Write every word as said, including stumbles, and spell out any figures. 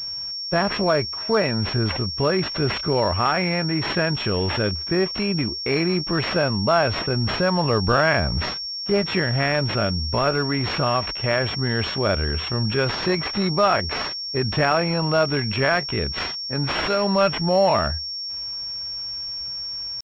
That's why Quinn's is the place to score high-end essentials at fifty to eighty percent less than similar brands. Get your hands on buttery soft cashmere sweaters from just sixty bucks, Italian leather jackets, and so much more.